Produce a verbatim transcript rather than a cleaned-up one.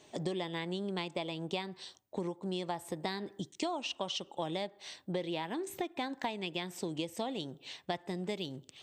Do'lananing maydalangan quruq mevasidan ikki osh qoshiq olib, bir yarim stakan qaynagan suvga soling va tindiring.